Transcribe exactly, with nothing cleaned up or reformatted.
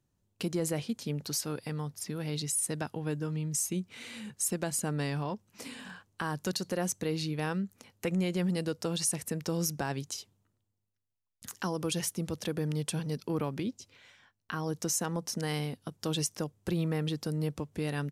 keď ja zachytím tú svoju emóciu, hej, že seba uvedomím si, seba samého a to, čo teraz prežívam, tak nejdem hneď do toho, že sa chcem toho zbaviť. Alebo že s tým potrebujem niečo hneď urobiť. Ale to samotné, to, že si to príjmem, že to nepopieram,